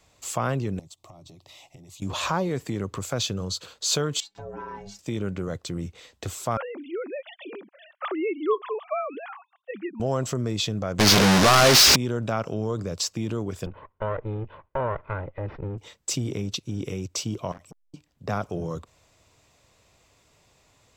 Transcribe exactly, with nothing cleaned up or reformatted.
find your next project. And if you hire theater professionals, search the Rise Theater Directory to find more information by visiting rise theater dot org. That's theater with an R E R I S E T H E A T R E dot org.